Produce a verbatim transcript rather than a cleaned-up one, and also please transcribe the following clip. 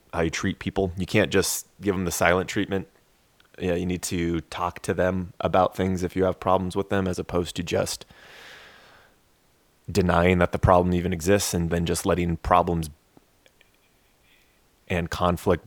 how you treat people. You can't just give them the silent treatment. Yeah, you need to talk to them about things if you have problems with them, as opposed to just denying that the problem even exists and then just letting problems and conflict